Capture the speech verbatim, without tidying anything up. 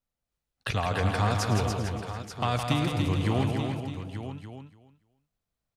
Klagen Karlsruhe. AfD und Union.